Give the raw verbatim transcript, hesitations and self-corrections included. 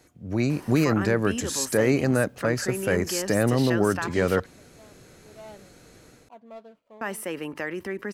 We, we endeavor to stay in that place of faith, stand on the Word together. By saving thirty-three percent.